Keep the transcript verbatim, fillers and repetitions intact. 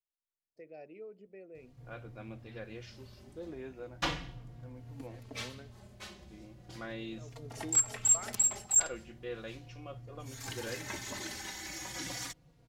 Manteigaria ou de Belém? Cara, da manteigaria é chuchu, beleza, né? É muito bom. É bom, né? Sim. Mas... Cara, o de Belém tinha uma fila muito grande.